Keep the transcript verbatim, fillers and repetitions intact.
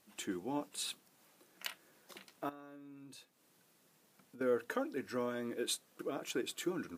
two watts, and they're currently drawing, it's actually it's two hundred